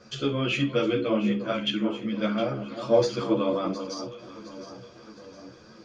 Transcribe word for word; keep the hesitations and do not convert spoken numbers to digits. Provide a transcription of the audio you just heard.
داشته باشید و بدانید هرچه رخ می‌دهد خواست خداوند است.